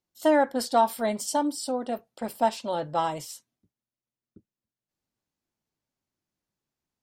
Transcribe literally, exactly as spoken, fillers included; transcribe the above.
Therapist offering some sort of professional advice.